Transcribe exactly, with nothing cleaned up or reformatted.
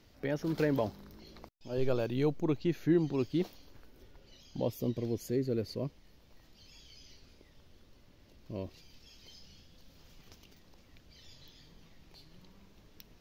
Pensa no trem bom. Aí galera, e eu por aqui, firme por aqui, mostrando pra vocês, olha só. Ó.